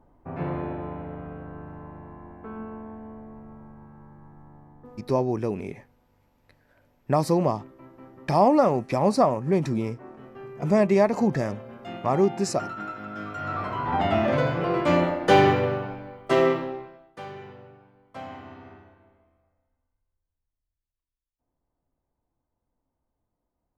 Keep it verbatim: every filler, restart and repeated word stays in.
ဒီသွားဖို့လုပ်နေတယ်နောက်ဆုံးမှာဒေါင်းလန်ကိုပြောင်းဆောင်လွှင့်ထူရင်းအမှန်တရားတစ်ခုထံငါတို့သစ္စာ